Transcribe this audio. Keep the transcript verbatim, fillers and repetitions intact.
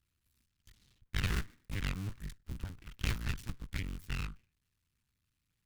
Però, però, risputò il bicchiere alla sua potenza.